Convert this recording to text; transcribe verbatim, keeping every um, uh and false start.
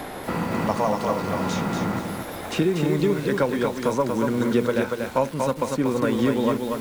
бақылап отырамыз. Терең өңдеу экологиялық таза өнімнің кепілі. Алтын сапа сыйлығына ие болған